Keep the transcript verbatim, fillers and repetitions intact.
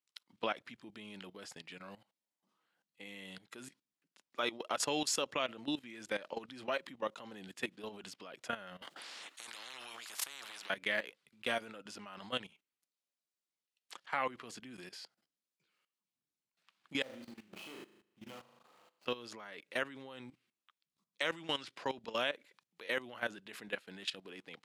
black people being in the West in general. And because, like, I told subplot of the movie is that, oh, these white people are coming in to take over this black town. And the only way we can save it is by ga- gathering up this amount of money. How are we supposed to do this? Yeah, you know? So it's like everyone, everyone's pro-black, but everyone has a different definition of what they think